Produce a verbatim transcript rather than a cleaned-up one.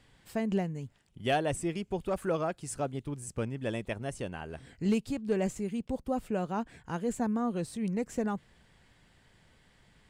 fin de l'année. Il y a la série Pour toi Flora qui sera bientôt disponible à l'international. L'équipe de la série Pour toi Flora a récemment reçu une excellente